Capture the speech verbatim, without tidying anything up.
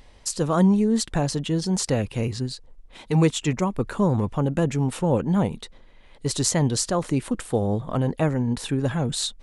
of unused passages and staircases, in which to drop a comb upon a bedroom floor at night is to send a stealthy footfall on an errand through the house.